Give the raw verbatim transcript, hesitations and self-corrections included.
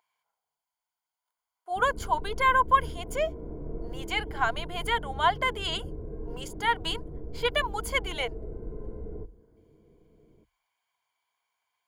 পুরো ছবিটার ওপর হেঁচে নিজের ঘামে ভেজা রুমালটা দিয়েই মিস্টার বিন সেটা মুছে দিলেন।